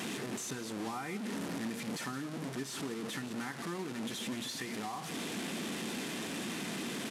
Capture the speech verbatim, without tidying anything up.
it says wide, and if you turn this way, it turns macro, and then just you just take it off.